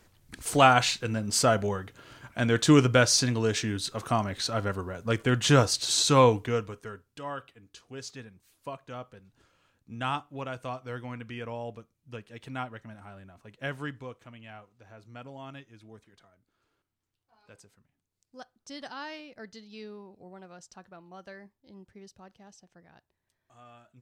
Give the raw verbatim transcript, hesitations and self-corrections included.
Flash and then Cyborg. And they're two of the best single issues of comics I've ever read. Like, they're just so good, but they're dark and twisted and fucked up and not what I thought they were going to be at all. But, like, I cannot recommend it highly enough. Like, every book coming out that has metal on it is worth your time. That's it for me. Did I, or did you, or one of us talk about Mother in previous podcasts? I forgot. Uh,